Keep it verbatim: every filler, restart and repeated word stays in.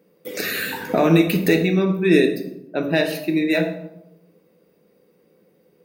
Awn ni gydag hi mewn bryd ymhell cyn iddi.